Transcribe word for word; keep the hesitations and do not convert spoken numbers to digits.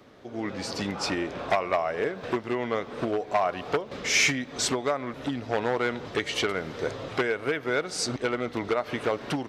Logul distincției Alae, împreună cu o aripă și sloganul In Honorem Excellente. Pe revers, elementul grafic al tur